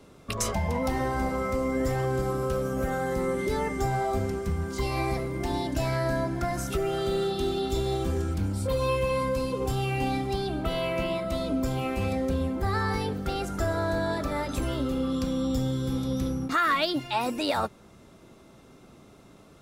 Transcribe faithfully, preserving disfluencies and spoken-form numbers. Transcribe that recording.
Hi, Eddie.